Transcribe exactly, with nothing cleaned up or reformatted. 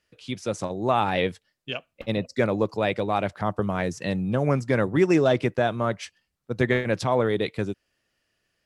keeps us alive. Yep. And it's going to look like a lot of compromise, and no one's going to really like it that much, but they're going to tolerate it because it's